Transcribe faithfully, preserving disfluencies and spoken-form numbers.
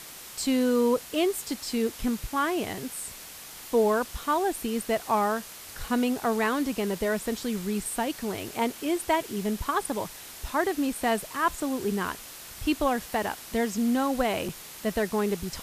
to institute compliance for policies that are coming around again, that they're essentially recycling. And is that even possible? Part of me says absolutely not. People are fed up. There's no way that they're going to be